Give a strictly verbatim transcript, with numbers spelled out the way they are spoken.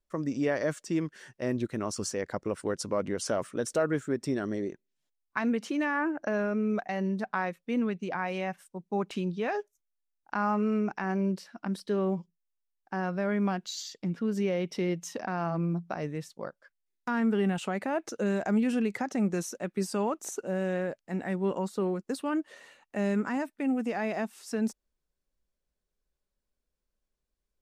from the E I F team, and you can also say a couple of words about yourself. Let's start with Bettina, maybe. I'm Bettina, um, and I've been with the I A F for fourteen years, um, and I'm still uh, very much enthusiastic um, by this work. I'm Verena Scheukert. Uh, I'm usually cutting these episodes, uh, and I will also with this one. Um, I have been with the I A F since